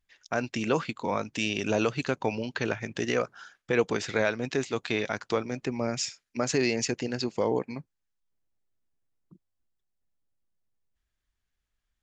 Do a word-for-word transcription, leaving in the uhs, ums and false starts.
antilógico, anti la lógica común que la gente lleva, pero pues realmente es lo que actualmente más, más evidencia tiene a su favor, ¿no?